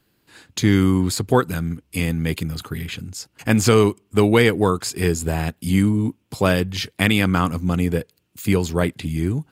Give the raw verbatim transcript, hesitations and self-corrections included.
to support them in making those creations. And so the way it works is that you pledge any amount of money that feels right to you,